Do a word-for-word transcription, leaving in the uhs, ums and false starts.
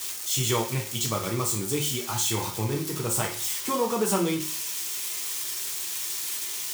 市場ね、市場がありますので、ぜひ足を運んでみてください。今日の岡部さんの